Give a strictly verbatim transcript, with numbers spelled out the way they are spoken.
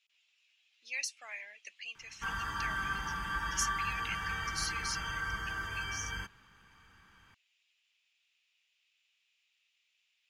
Years prior, the painter Philip Derwent disappeared and committed suicide in Greece.